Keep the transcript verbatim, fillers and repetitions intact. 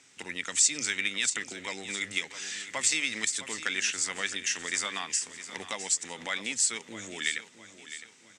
Сотрудников СИН завели несколько уголовных дел. По всей видимости, только лишь из-за возникшего резонанса. Руководство больницы уволили.